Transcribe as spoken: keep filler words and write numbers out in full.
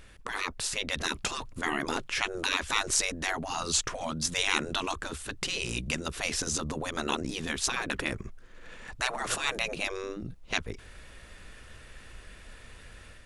Perhaps he did not talk very much, and I fancied there was, towards the end, a look of fatigue in the faces of the women on either side of him. They were finding him heavy.